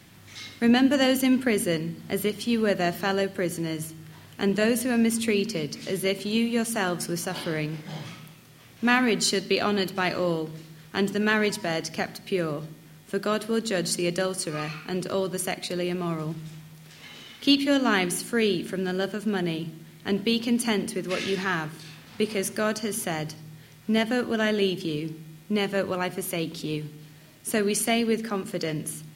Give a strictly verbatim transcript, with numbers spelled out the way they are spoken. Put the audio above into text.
Remember those in prison as if you were their fellow prisoners, and those who are mistreated as if you yourselves were suffering. Marriage should be honoured by all, and the marriage bed kept pure, for God will judge the adulterer and all the sexually immoral. Keep your lives free from the love of money, and be content with what you have, because God has said, "Never will I leave you, never will I forsake you." So we say with confidence,